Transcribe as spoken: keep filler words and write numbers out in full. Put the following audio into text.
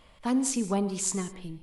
Fancy Wendy snapping.